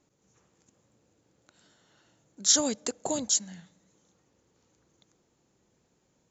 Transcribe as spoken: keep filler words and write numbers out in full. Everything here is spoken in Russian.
джой ты конченная